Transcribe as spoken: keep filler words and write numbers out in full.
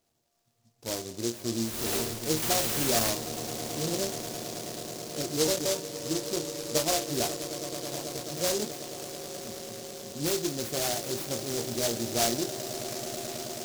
Guarda, preferisco. E sappiamo, daha filan. Güzellik nedir mesela esnafın yapacağı güzellik?